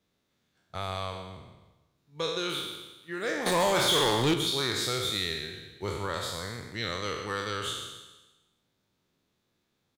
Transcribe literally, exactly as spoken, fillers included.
Um, but there's, your name was always sort of loosely associated with wrestling, you know, there, where there's